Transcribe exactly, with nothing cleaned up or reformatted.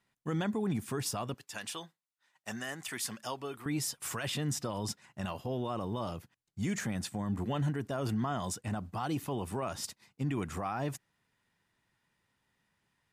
Remember when you first saw the potential? And then through some elbow grease, fresh installs, and a whole lot of love, you transformed one hundred thousand miles and a body full of rust into a drive